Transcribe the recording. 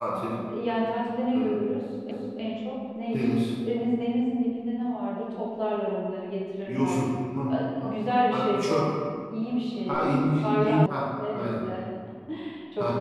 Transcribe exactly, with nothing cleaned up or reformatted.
Tatil, Yani tatilde ne e, görürüz en çok? Neydi? deniz, Deniz, denizin dibinde ne vardır? Toplarlar onları getirirler. yosun. Hı. A- Ha, Güzel bir ha, şey bu. çöp. İyi bir şey Ha, bu. ince, in, Parlak. ha, Evet aynen. evet. Çok